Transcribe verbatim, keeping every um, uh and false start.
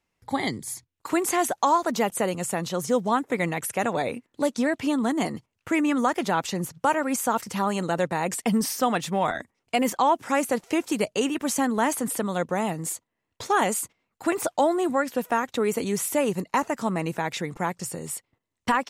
Quince. Quince has all the jet-setting essentials you'll want for your next getaway, like European linen, premium luggage options, buttery soft Italian leather bags, and so much more. And is all priced at fifty to eighty percent less than similar brands. Plus, Quince only works with factories that use safe and ethical manufacturing practices. Pack